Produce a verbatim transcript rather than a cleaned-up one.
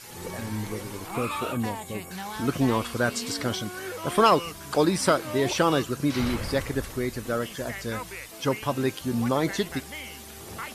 and looking out for that discussion. But for now, Kolisa Deashana is with me, the Executive Creative Director at uh, Joe Public United. The